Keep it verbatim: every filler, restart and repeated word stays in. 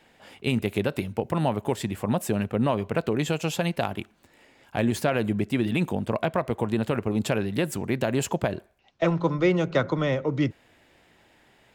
ente che da tempo promuove corsi di formazione per nuovi operatori sociosanitari. A illustrare gli obiettivi dell'incontro è proprio il coordinatore provinciale degli Azzurri, Dario Scopel. È un convegno che ha come obiettivo